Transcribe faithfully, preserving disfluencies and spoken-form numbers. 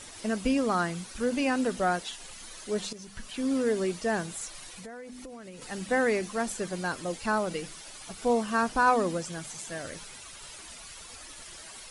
in a beeline through the underbrush, which is peculiarly dense, very thorny, and very aggressive in that locality. A full half hour was necessary.